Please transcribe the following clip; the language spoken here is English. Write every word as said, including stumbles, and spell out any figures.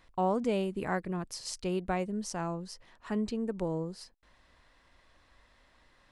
All day the Argonauts stayed by themselves, hunting the bulls.